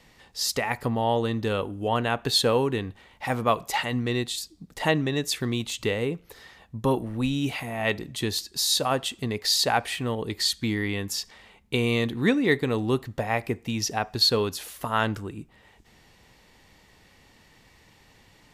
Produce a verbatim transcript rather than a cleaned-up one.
stack them all into one episode and have about ten minutes, ten minutes from each day. But we had just such an exceptional experience and really are going to look back at these episodes fondly.